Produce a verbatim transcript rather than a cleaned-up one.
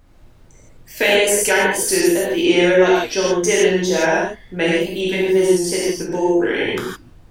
Famous gangsters of the era like John Dillinger may have even visited the ballroom.